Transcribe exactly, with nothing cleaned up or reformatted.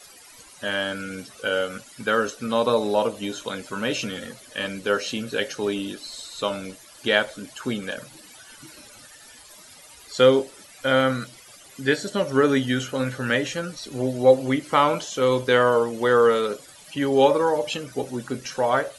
and um, there's not a lot of useful information in it, and there seems actually some gaps between them. So um, this is not really useful information, what we found. So there were a few other options what we could try.